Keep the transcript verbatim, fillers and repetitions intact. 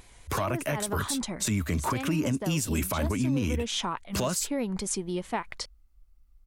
Product experts, so you can quickly and easily find what you need. Plus, cheering to see the effect.